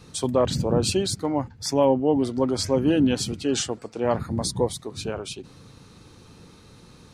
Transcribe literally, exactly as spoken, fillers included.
государству российскому. Слава Богу, с благословения святейшего патриарха Московского всей Руси.